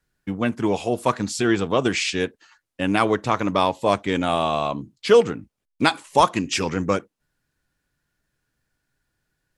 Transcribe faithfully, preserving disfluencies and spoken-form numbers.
we went through a whole fucking series of other shit. And now we're talking about fucking um, children, not fucking children, but